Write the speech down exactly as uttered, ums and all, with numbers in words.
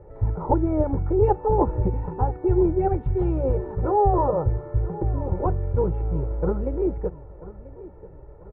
Ходим к лету, активные девочки. Ну, вот, сучки, разлеглись как...